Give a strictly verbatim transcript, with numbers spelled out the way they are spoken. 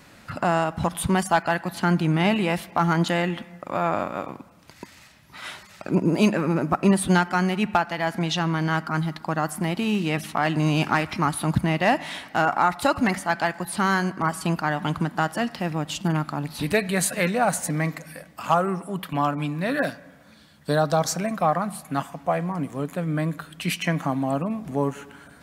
փորձում է սակարկության դիմել եւ պահանջել իննսունականների պատերազմի ժամանակ անհետքորածների եւ այլնի այդ մասունքները, արդյոք մենք սակարկության մասին կարող ենք մտածել, թե ոչ? Շնորհակալություն։ Գիտեք, ես էլի ասացի, մենք հարյուր ութ մարմինները վերադարձել ենք առանց նախապայմանի, որովհետեւ մենք ճիշտ չենք համարում, որ